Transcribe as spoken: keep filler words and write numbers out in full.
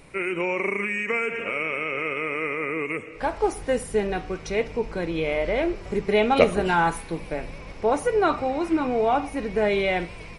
Kako ste se na početku karijere pripremali Tako. za nastupe? Posebno ako uzmemo u obzir da je